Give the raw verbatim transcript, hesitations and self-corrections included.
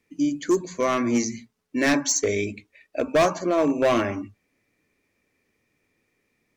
He took from his knapsack a bottle of wine.